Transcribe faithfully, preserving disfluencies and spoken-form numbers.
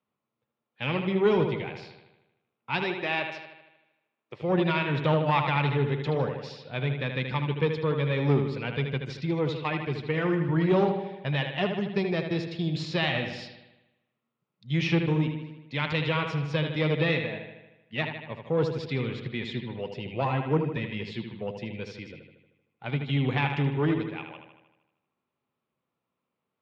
And I'm going to be real with you guys. I think that the forty-niners don't walk out of here victorious. I think that they come to Pittsburgh and they lose. And I think that the Steelers' hype is very real and that everything that this team says, you should believe. Deontay Johnson said it the other day that, yeah, of course the Steelers could be a Super Bowl team. Why wouldn't they be a Super Bowl team this season? I think you have to agree with that one.